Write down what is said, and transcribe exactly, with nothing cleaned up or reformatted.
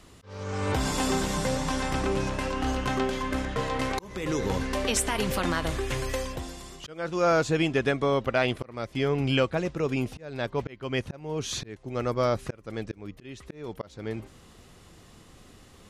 Lugo. Estar informado. Son as dúas e vinte, tempo para a información local e provincial na COPE. Comezamos eh, cunha nova certamente moi triste, o pasamento